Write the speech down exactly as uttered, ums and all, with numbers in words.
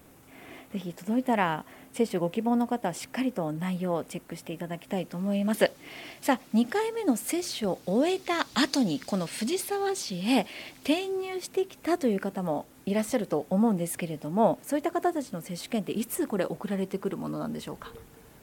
ぜひ届いたら接種ご希望の方はしっかりと内容をチェックしていただきたいと思います。さあにかいめの接種を終えた後にこの藤沢市へ転入してきたという方もいらっしゃると思うんですけれども、そういった方たちの接種券っていつこれ送られてくるものなんでしょうか。